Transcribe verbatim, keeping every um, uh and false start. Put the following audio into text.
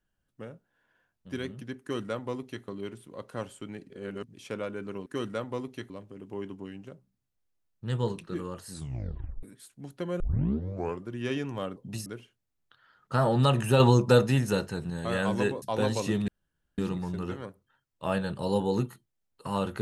Hı Direkt hı. gidip gölden balık yakalıyoruz. Akarsu, ne, e, şelaleler oluyor. Gölden balık yakalan böyle boylu boyunca. Ne balıkları var sizin? Muhtemelen vardır. Yayın Biz vardır. Kanka onlar güzel balıklar değil zaten ya. Ha, Genelde ala, ben hiç alabalık yemiyorum yiyeceksin değil onları. mi? Aynen alabalık harika